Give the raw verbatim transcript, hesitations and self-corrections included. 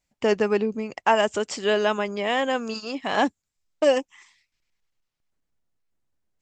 Todo volumen a las ocho de la mañana, mi hija.